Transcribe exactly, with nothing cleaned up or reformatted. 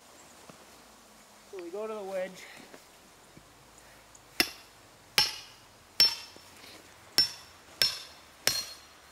So we go to the wedge.